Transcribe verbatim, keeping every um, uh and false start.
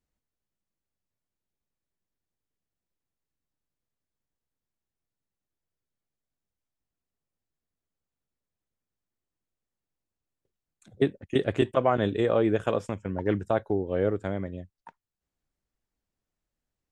اكيد اكيد اكيد طبعا الاي اي دخل اصلا في المجال بتاعك وغيره تماما يعني.